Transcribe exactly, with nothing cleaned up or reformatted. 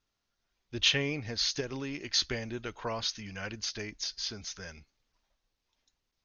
The chain has steadily expanded across the United States since then.